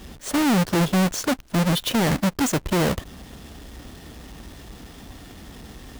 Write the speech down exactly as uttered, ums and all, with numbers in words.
Silently he had slipped from his chair and disappeared.